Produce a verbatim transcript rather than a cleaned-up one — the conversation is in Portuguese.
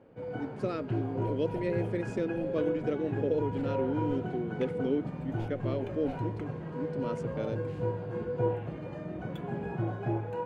sei lá, eu volto me referenciando um bagulho de Dragon Ball, de Naruto, Death Note, Pica-Pau, pô, muito, muito massa, cara.